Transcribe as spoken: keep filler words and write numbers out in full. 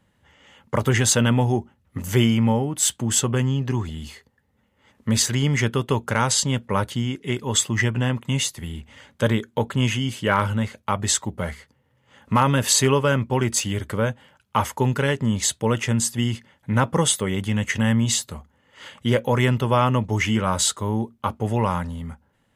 protože se nemohu vyjmout z působení druhých. Myslím, že toto krásně platí i o služebném kněžství, tedy o kněžích, jáhnech a biskupech. Máme v silovém poli církve a v konkrétních společenstvích naprosto jedinečné místo. Je orientováno boží láskou a povoláním.